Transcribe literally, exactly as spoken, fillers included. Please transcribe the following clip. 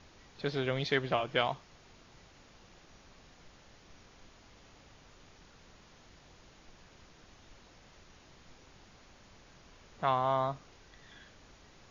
就是容易睡不着觉。啊，